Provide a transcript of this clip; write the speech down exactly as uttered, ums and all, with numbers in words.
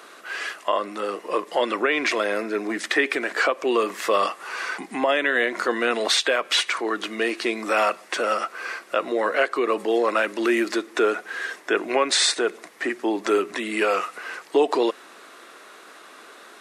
on the uh, on the rangeland, and we've taken a couple of uh, minor incremental steps towards making that uh, that more equitable. And I believe that the that once that people the the uh, local